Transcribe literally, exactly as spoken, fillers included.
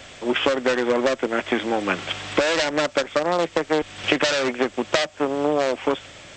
ușor de rezolvat în acest moment. Părerea mea personală este că cei care au executat nu au fost